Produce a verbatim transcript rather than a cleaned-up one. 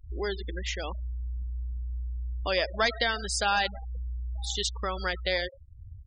Where is it gonna show? Oh yeah, right there on the side. It's just Chrome right there.